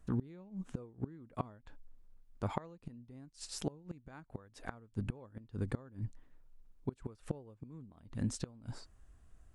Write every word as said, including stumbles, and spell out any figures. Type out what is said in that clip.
Real though rude art, the harlequin danced slowly backwards out of the door into the garden, which was full of moonlight and stillness.